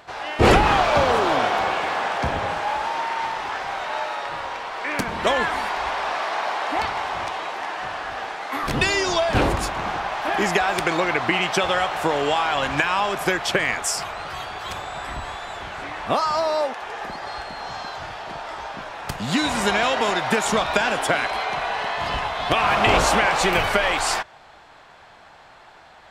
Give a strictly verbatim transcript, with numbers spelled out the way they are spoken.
Knee lift. These guys have been looking to beat each other up for a while, and now it's their chance. Uh-oh. Uses an elbow to disrupt that attack. Ah, knee smashing the face.